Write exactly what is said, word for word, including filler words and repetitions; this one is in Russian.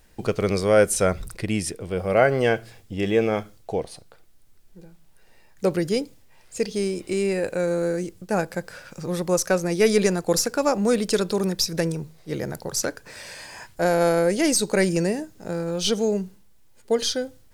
которая называется «Крізь вигорання», Елена Корсак. Да. Добрый день, Сергей. И э, да, как уже было сказано, я Елена Корсакова, мой литературный псевдоним Елена Корсак. Э, я из Украины, э, живу в Польше.